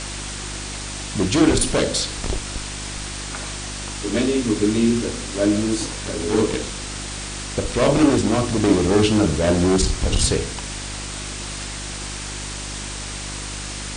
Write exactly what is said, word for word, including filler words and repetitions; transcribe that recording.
With due respect to many who believe that values have eroded, the problem is not with the erosion of values per se.